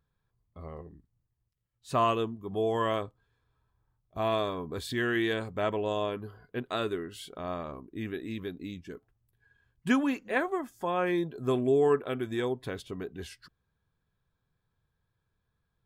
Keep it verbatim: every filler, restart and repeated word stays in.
um, Sodom, Gomorrah, um, Assyria, Babylon, and others, um, even, even Egypt. Do we ever find the Lord under the Old Testament destroyed?